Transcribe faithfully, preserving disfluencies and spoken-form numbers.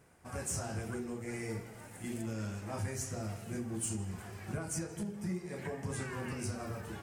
Apprezzare quello che è il, la festa del Buzzuni. Grazie a tutti e buon proseguimento di serata a tutti.